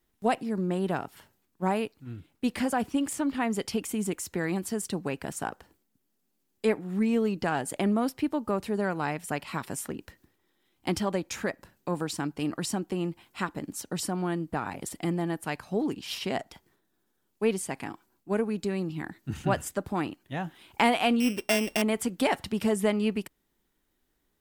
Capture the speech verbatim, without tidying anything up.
what you're made of, right? Mm. Because I think sometimes it takes these experiences to wake us up. It really does. And most people go through their lives like half asleep until they trip over something or something happens or someone dies. And then it's like, holy shit. Wait a second. What are we doing here? What's the point? Yeah. And and you and, and it's a gift because then you become